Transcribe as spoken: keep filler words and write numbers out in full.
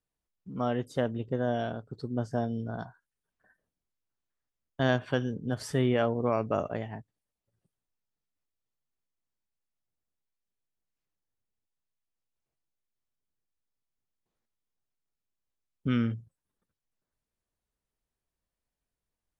ما قريتش قبل كده كتب مثلا آه، في النفسية أو رعب أو أي حاجة. امم.